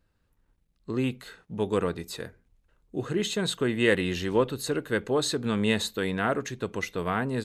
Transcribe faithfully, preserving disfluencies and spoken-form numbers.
Lik Bogorodice. U hrišćanskoj vjeri i životu crkve posebno mjesto i naročito poštovanje